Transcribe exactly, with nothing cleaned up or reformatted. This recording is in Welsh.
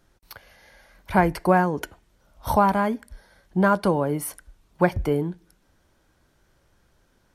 Rhaid gweld. Chwarae. Nad oes. Wedyn.